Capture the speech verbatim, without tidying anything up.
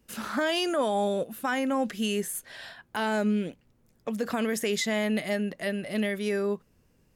final, final piece um, of the conversation and, and interview